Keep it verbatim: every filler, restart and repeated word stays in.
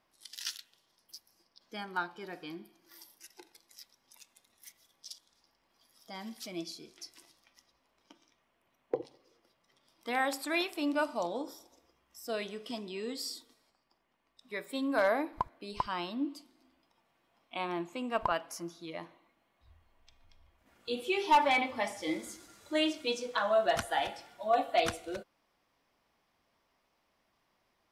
Then work it again. Then finish it. There are three finger holes, so you can use your finger behind and finger button here. If you have any questions, please visit our website or Facebook.